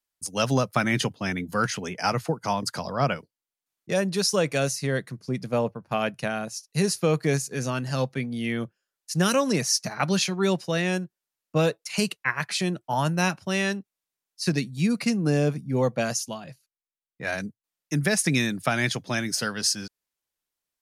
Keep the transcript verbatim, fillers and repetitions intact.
Level Up Financial Planning virtually out of Fort Collins, Colorado. Yeah, and just like us here at Complete Developer Podcast, his focus is on helping you to not only establish a real plan, but take action on that plan so that you can live your best life. Yeah, and investing in financial planning services